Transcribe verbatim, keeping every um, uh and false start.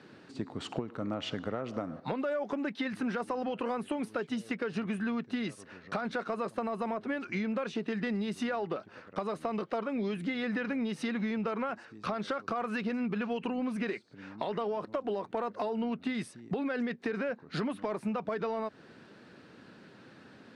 Сколько наших граждан. Мындай ауқымды келісім жасалып отырған соң статистика жүргізілуі тиіс. Қанша Қазақстан азаматы мен ұйымдар шетелден несие алды. Қазақстандықтардың өзге елдердің несиелік ұйымдарына қанша қарыз екенін біліп отыруымыз керек. Алдағы уақытта бұл ақпарат алынуы тиіс. Бұл мәліметтерді жұмыс барысында пайдаланады.